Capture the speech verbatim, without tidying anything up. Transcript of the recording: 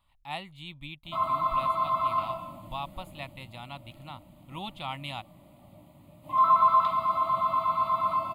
L G B T Q plus हक्कें दा वापस लैते जाना दिक्खना रोह् चाढ़ने आह्‌ला ऐ।